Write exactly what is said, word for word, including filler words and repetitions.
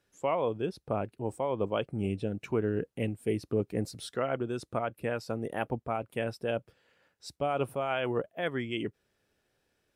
Follow this pod. Well, follow the Viking Age on Twitter and Facebook, and subscribe to this podcast on the Apple Podcast app, Spotify, wherever you get your